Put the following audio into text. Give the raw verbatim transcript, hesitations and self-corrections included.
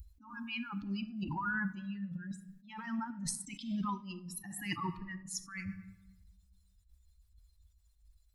Though I may not believe in the order of the universe, yet I love the sticky little leaves as they open in the spring.